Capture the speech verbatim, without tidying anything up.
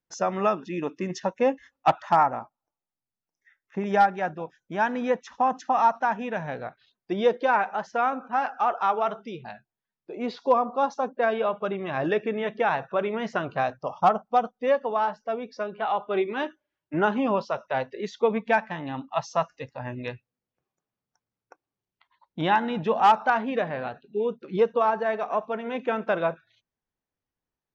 दशमलव जीरो, तीन छके अठारह, फिर ये आ गया दो, यानी ये छह छह आता ही रहेगा। तो ये क्या है, अशांत है और आवर्ती है, तो इसको हम कह सकते हैं ये अपरिमेय है। लेकिन ये क्या है, परिमेय संख्या है, तो हर प्रत्येक वास्तविक संख्या अपरिमेय नहीं हो सकता है, तो इसको भी क्या कहेंगे हम, असत्य कहेंगे। यानी जो आता ही रहेगा तो, तो ये तो आ जाएगा अपरिमेय के अंतर्गत।